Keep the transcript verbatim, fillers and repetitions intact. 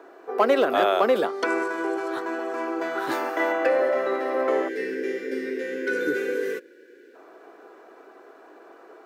பண்ணிடலாம் பண்ணிடலாம்.